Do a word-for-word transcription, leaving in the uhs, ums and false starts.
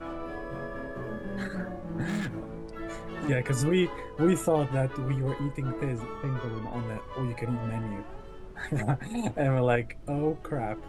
Yeah, because we we thought that we were eating things things on the all-you-can-eat menu, and we're like, oh crap.